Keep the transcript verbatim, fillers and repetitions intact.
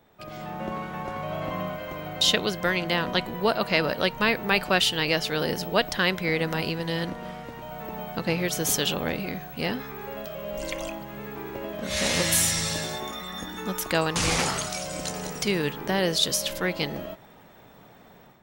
Shit was burning down. Like, what? Okay, but, like, my, my question, I guess, really is, what time period am I even in? Okay, here's the sigil right here. Yeah? Okay, let's... Let's go in here. Dude, that is just freaking...